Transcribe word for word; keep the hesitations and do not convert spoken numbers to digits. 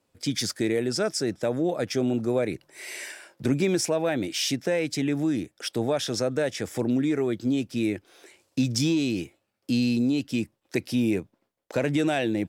практической реализации того, о чем он говорит. Другими словами, считаете ли вы, что ваша задача формулировать некие идеи и некие такие кардинальные